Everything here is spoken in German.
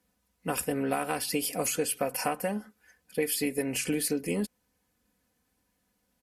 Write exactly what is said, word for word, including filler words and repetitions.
Nachdem Lara sich ausgespart hatte, rief sie den Schlüsseldienst